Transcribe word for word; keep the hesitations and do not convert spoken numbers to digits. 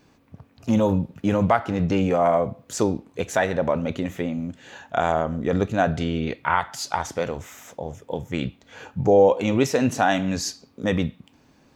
you know, you know, back in the day, you are so excited about making film. Um, you're looking at the art aspect of, of, of it. But in recent times, maybe